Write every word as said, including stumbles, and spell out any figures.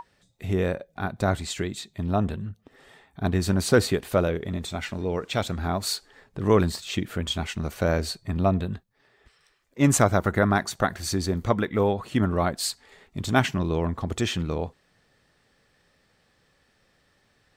here at Doughty Street in London, and is an Associate Fellow in International Law at Chatham House, the Royal Institute for International Affairs in London. In South Africa, Max practices in public law, human rights, international law and competition law.